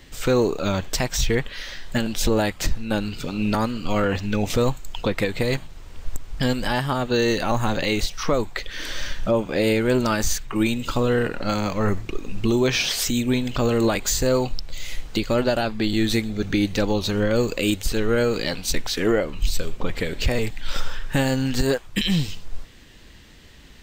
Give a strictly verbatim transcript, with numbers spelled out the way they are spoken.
fill uh, text here and select none, none or no fill. Click OK, and I have a I'll have a stroke of a real nice green color uh, or bluish sea green color, like so. The color that I'll be using would be double zero, eight zero, and six zero. So click OK, and uh,